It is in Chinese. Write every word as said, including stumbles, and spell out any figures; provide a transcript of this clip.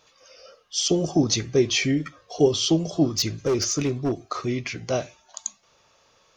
淞沪警备区或淞沪警备司令部可以指代